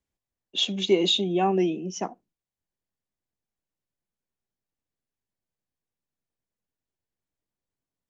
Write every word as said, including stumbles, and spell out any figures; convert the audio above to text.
是不是也是一样的影响？